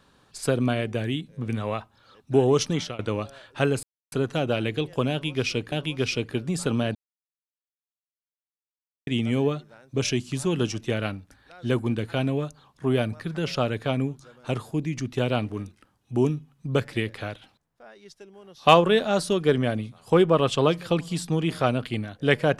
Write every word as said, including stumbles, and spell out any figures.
سەرمایەداری ببنەوە بۆ ئەوەش نەیشاردەوە هەر لە سەرەتادا لەگەڵ قۆناغی گەشەکانی گەشەکردنی سەرمایەداری نوێوە بەشێکی زۆر لە جوتیاران لە گوندەکانەوە ڕویان کردە شارەکان و هەر خودی جوتیاران بوون بوون بەکرێکار. هاوڕێ ئاسۆ گەرمیانی خۆی بە ڕەچەڵەک خەڵکی سنووری خانەقینە لە کاتێک